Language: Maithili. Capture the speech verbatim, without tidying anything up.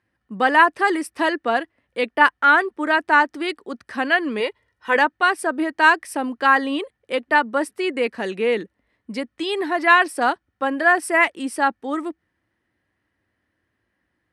बलाथल स्थल पर एकटा आन पुरातात्विक उत्खननमे हड़प्पा सभ्यताक समकालीन एकटा बस्ती देखल गेल, जे तीन हजार सँ पन्द्रह सए ईसा पूर्व।